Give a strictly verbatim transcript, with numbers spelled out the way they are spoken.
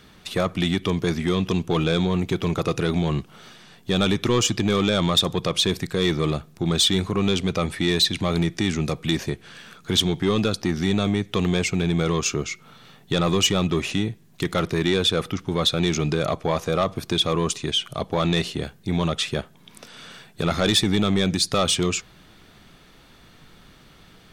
Ποια πληγή των παιδιών, των πολέμων και των κατατρεγμών, για να λυτρώσει την νεολαία μας από τα ψεύτικα είδωλα που με σύγχρονες μεταμφιέσεις μαγνητίζουν τα πλήθη, χρησιμοποιώντας τη δύναμη των μέσων ενημερώσεως, για να δώσει αντοχή και καρτερία σε αυτούς που βασανίζονται από αθεράπευτες αρρώστιες, από ανέχεια ή μοναξιά, για να χαρίσει δύναμη αντιστάσεως